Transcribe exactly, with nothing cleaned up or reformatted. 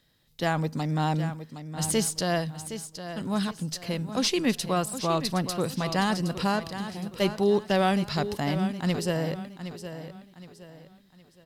down with my mum, my sister. My sister. What happened to Kim? Oh, she moved to Wales as well. Went to work with my dad in the pub. They bought their own pub then, and it was a, and it was a, and it was a.